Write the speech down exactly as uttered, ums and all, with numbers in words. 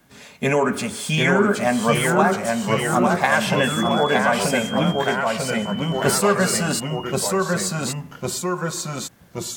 In order to hear order to and hear reflect and reflect the passion as reported by Saint Luke, the services, the services, the services, the